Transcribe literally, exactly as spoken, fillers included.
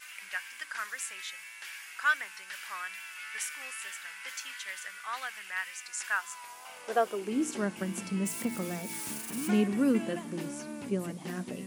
conducted the conversation, commenting upon the school system, the teachers, and all other matters discussed, without the least reference to Miss Picolet, made Ruth, at least, feel unhappy.